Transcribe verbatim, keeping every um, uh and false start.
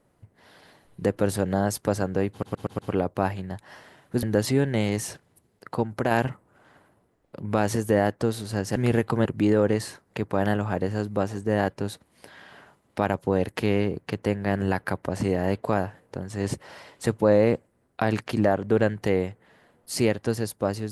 de personas pasando ahí por, por- por la página. Pues mi recomendación es comprar bases de datos, o sea, hacer mis recomendadores servidores que puedan alojar esas bases de datos para poder que, que tengan la capacidad adecuada. Entonces, se puede alquilar durante ciertos espacios